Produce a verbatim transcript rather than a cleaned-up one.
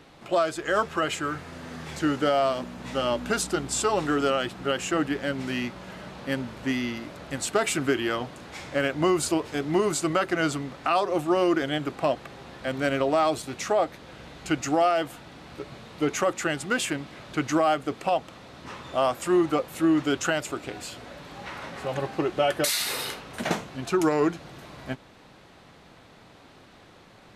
Applies air pressure to the the piston cylinder that I that I showed you in the in the inspection video, and it moves the it moves the mechanism out of road and into pump, and then it allows the truck to drive the, the truck transmission to drive the pump uh, through the through the transfer case. So I'm going to put it back up into road.